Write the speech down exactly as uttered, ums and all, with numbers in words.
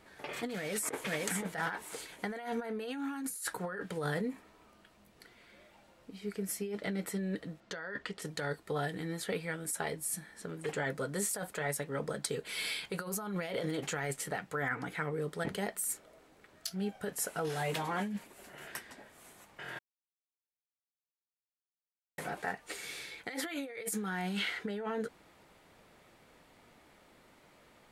Anyways, anyways, I have that. And then I have my Mehron Squirt Blood. If you can see it, and it's in dark, it's a dark blood, and this right here on the sides, some of the dried blood. This stuff dries like real blood too. It goes on red and then it dries to that brown, like how real blood gets. Let me put a light on. About that. And this right here is my Mehron